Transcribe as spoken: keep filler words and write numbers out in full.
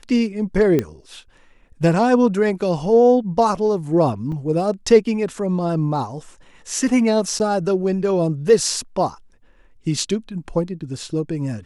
fifty imperials, that I will drink a whole bottle of rum without taking it from my mouth, sitting outside the window on this spot." He stooped and pointed to the sloping edge.